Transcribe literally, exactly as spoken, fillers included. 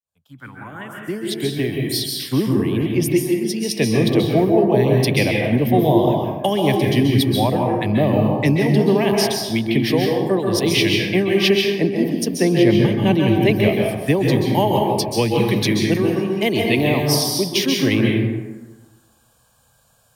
Keep it alive? There's good news. TruGreen is the easiest and most affordable way to get a beautiful lawn. All you have to do is water and mow, and they'll do the rest. Weed control, fertilization, aeration, and even some things you might not even think of. They'll do all of it, while you can do literally anything else. With TruGreen,